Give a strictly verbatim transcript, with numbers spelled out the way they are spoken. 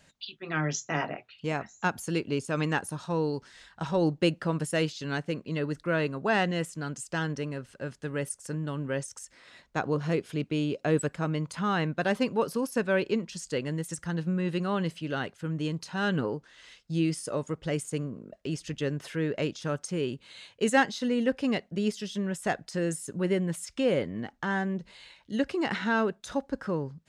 keeping our aesthetic. Yeah, yes. Absolutely. So, I mean, that's a whole a whole big conversation. I think, you know, with growing awareness and understanding of, of the risks and non-risks, that will hopefully be overcome in time. But I think what's also very interesting, and this is kind of moving on, if you like, from the internal use of replacing estrogen through H R T, is actually looking at the estrogen receptors within the skin and looking at how topical